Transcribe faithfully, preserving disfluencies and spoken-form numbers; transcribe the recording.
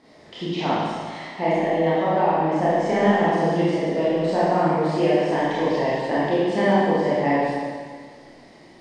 key chance. Հայաստանի նախագահ Արմեն Սարգսյանը հարցազրույց է տվել ռուսական Ռոսիա քսանչորս հայ հեռուստաընկերությանը, խոսել հայոց